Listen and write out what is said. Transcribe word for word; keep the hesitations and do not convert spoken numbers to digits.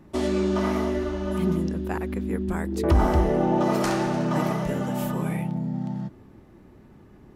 And in the back of your parked car, I could build a fort.